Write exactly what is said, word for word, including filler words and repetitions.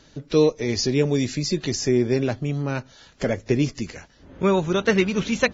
Esto eh, sería muy difícil que se den las mismas características. Nuevos brotes de virus Zika